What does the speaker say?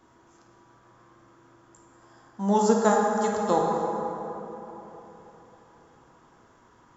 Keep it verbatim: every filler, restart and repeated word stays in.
музыка тик ток